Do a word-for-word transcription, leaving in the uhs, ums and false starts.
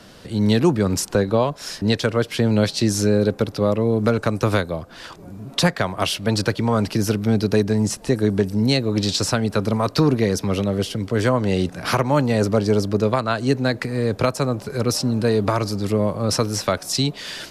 I nie lubiąc tego, nie czerpać przyjemności z repertuaru belkantowego. Czekam, aż będzie taki moment, kiedy zrobimy tutaj Donizettiego i Belliniego, gdzie czasami ta dramaturgia jest może na wyższym poziomie i harmonia jest bardziej rozbudowana. Jednak praca nad Rossinim daje bardzo dużo satysfakcji.